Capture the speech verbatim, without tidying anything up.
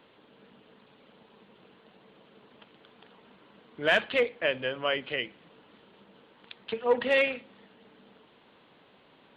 Left kick and then right kick. Okay.